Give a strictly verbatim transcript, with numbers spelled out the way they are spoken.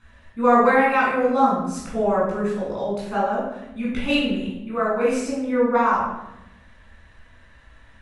You are wearing out your lungs, poor brutal old fellow. You pain me. You are wasting your row.